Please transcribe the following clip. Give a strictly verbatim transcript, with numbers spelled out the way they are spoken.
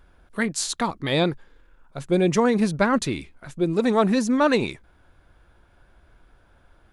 Great Scott, man! I've been enjoying his bounty. I've been living on his money.